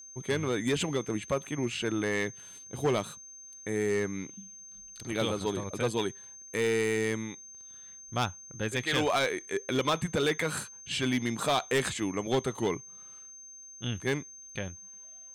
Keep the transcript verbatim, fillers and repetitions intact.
כן? ויש שם גם את המשפט כאילו של, איך הוא הולך? רגע, אל תעזור לי. מה? באיזה הקשר? כאילו, למדתי את הלקח שלי ממך איכשהו, למרות הכל. כן? כן.